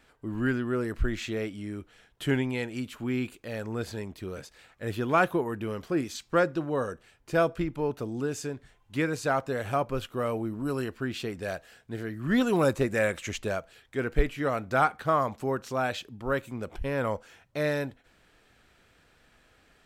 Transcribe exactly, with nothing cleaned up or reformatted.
We really, really appreciate you tuning in each week and listening to us. And if you like what we're doing, please spread the word. Tell people to listen. Get us out there. Help us grow. We really appreciate that. And if you really want to take that extra step, go to patreon.com forward slash breaking the panel and